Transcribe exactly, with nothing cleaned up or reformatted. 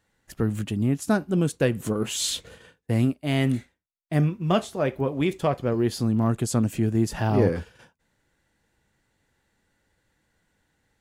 Vicksburg, Virginia. It's not the most diverse thing. And and much like what we've talked about recently, Marcus, on a few of these, how yeah.